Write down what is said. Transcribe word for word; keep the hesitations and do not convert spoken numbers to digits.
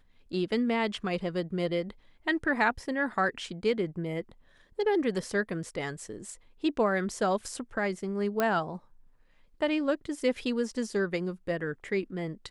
Even Madge might have admitted, and perhaps in her heart she did admit, that under the circumstances he bore himself surprisingly well, that he looked as if he was deserving of better treatment.